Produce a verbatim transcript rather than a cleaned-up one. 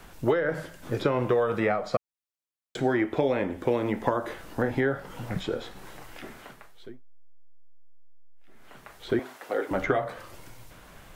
with its own door to the outside. It's where you pull in. You pull in, you park right here. Watch this. See? See? There's my truck.